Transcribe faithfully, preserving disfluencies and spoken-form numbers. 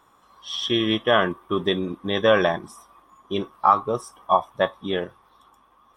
She returned to the Netherlands in August of that year.